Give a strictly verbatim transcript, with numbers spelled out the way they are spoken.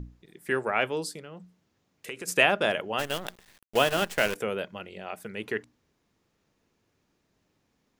if you're rivals, you know, take a stab at it. Why not? Why not try to throw that money off and make your